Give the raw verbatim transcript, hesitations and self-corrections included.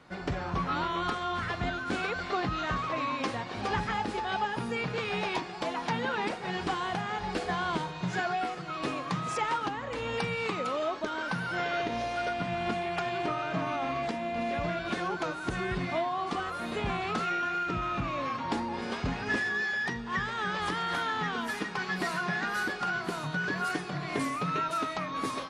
اه عمل كيف كل حيلة لحد ما بصيتي الحلوة في البرندة شاورني شاوري وبصيت شاورني وبصيت وبصيت